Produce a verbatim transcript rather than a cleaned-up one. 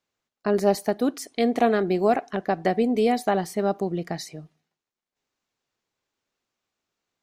Els estatuts entren en vigor al cap de vint dies de la seva publicació.